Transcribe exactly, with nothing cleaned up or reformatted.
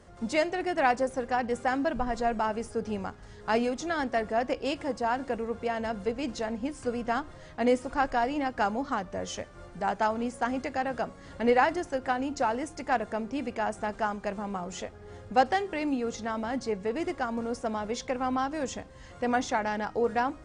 જે અંતર્ગત રાજ્ય સરકાર ડિસેમ્બર બે હજાર બાવીસ સુધીમાં આ યોજના અંતર્ગત એક હજાર કરોડ રૂપિયાના વિવિધ જનહિત સુવિધા અને સુખાકારીના કામો હાથ ધરશે। દાતાઓની સાહીઠ ટકા રકમ અને રાજ્ય સરકારની ચાલીસ ટકા રકમથી વિકાસના કામ કરવામાં આવશે। વતન પ્રેમ યોજનામાં જે વિવિધ કામોનો સમાવેશ કરવામાં આવ્યો છે તેમાં શાળાના ઓરડા,